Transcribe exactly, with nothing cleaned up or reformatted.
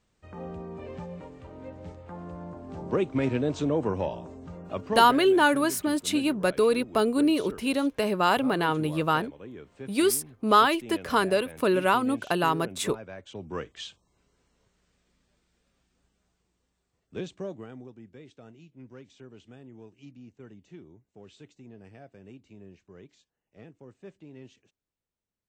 Brake maintenance and overhaul. तामिल नाडुअस मज छ यह बतौर पंगुनी उथीरम त्यौहार मनावने यिवान युस माय त खांदर फुलरावनुक अलामत छु। This program will be based on Eaton Brake Service Manual E B thirty-two for sixteen and a half and eighteen inch brakes and for fifteen inch